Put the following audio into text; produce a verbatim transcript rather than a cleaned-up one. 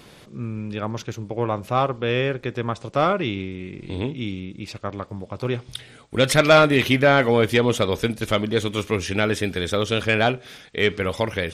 digamos que es un poco lanzar, ver qué temas tratar y, uh-huh. y, y sacar la convocatoria. Una charla dirigida, como decíamos, a docentes, familias, otros profesionales interesados en general, eh, pero Jorge,